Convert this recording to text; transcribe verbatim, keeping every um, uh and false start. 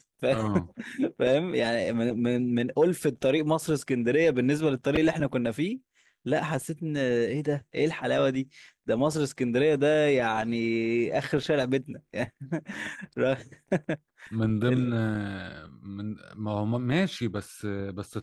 اه. فاهم يعني، من من من ألفة طريق مصر اسكندرية بالنسبة للطريق اللي احنا كنا فيه. لا حسيت ان ايه ده، ايه الحلاوة دي، ده مصر اسكندرية ده يعني اخر شارع بيتنا. من ضمن ال- من ما هو ماشي، بس بس